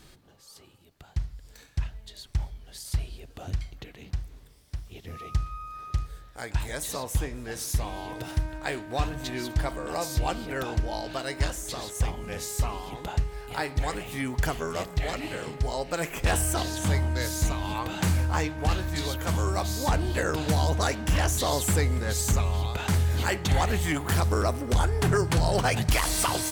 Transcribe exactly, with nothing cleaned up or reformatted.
See your butt. I just wanna see your butt. Dirty. Dirty. I guess I'll sing this song. I wanted to do cover of Wonderwall, but I guess I'll sing this song. I wanted to do cover of Wonderwall, but I guess I'll sing this song. I wanted to do a cover of Wonderwall, I guess I'll sing this song. I wanted to do a cover of Wonderwall, I guess I'll